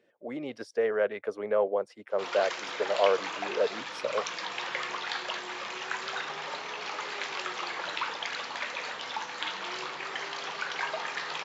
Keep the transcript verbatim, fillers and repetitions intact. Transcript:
we need to stay ready because we know once he comes back, he's going to already be ready. So.